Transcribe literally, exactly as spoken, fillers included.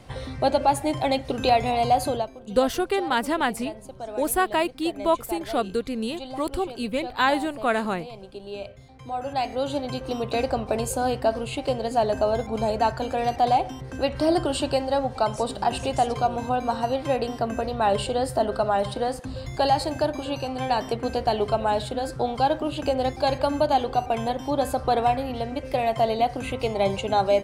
व तपासणीत अनेक त्रुटी आढळलेल्या सोलापूर দর্শকের মাঝামাঝি ওসাকায় কিক বক্সিং শব্দটি নিয়ে প্রথম ইভেন্ট আয়োজন করা হয়। मॉडर्न ॲग्रो जेनेटिक लिमिटेड कंपनीसह एका कृषी केंद्र चालकावर गुन्हाही दाखल करण्यात आलाय। विठ्ठल कृषी केंद्र मुक्काम पोस्ट आष्टी तालुका मोहोळ, महावीर ट्रेडिंग कंपनी माळशिरस तालुका माळशिरस, कलाशंकर कृषी केंद्र नातेपुते तालुका माळशिरस, ओंकार कृषी केंद्र करकंब तालुका पंढरपूर असं परवाने निलंबित करण्यात आलेल्या कृषी केंद्रांची नावे आहेत।